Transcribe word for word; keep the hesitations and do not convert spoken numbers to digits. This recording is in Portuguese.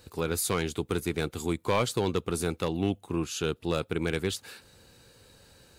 Declarações do presidente Rui Costa, onde apresenta lucros pela primeira vez.